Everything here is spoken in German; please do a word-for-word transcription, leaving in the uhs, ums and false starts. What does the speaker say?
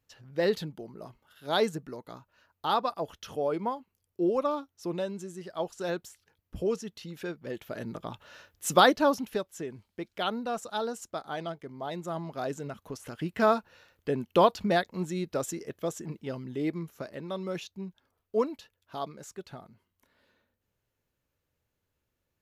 Weltenbummler, Reiseblogger, aber auch Träumer oder, so nennen sie sich auch selbst, positive Weltveränderer. zweitausendvierzehn begann das alles bei einer gemeinsamen Reise nach Costa Rica, denn dort merkten sie, dass sie etwas in ihrem Leben verändern möchten und haben es getan.